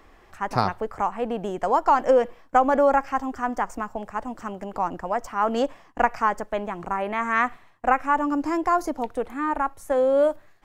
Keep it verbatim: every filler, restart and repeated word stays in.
ค่าจากนักวิเคราะห์ให้ดีๆแต่ว่าก่อนอื่นเรามาดูราคาทองคำจากสมาคมค้าทองคำกันก่อนค่ะว่าเช้านี้ราคาจะเป็นอย่างไรนะคะราคาทองคำแท่ง เก้าสิบหกจุดห้า รับซื้อ